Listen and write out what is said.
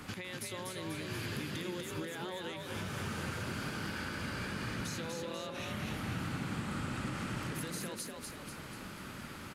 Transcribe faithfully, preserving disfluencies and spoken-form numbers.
pants on and you deal with reality. So, uh, if this helps,